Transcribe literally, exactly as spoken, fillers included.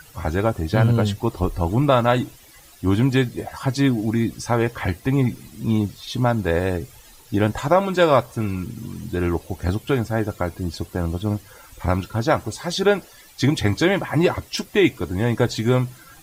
과제가 되지 않을까 음. 싶고 더, 더군다나 요즘 이제 아직 우리 사회 갈등이 심한데 이런 타다 문제 같은 데를 놓고 계속적인 사회적 갈등이 지속되는 것은 바람직하지 않고 사실은 지금 쟁점이 많이 압축돼 있거든요. 그러니까 지금